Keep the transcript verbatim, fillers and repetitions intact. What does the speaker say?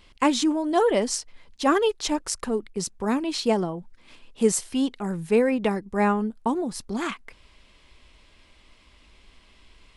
As you will notice, Johnny Chuck's coat is brownish yellow. His feet are very dark brown, almost black.